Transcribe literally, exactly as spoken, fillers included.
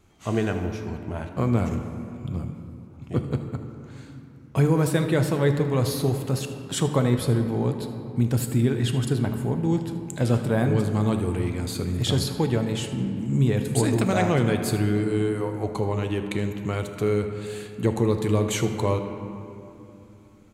Ami nem most volt már. A nem, nem. Ha jól veszem ki a szavaitokból, a soft az sokkal népszerűbb volt, mint a stíl, és most ez megfordult, ez a trend. Ez már nagyon régen szerintem. És ez hogyan és miért fordult? Szerintem ennek nagyon egyszerű oka van egyébként, mert gyakorlatilag sokkal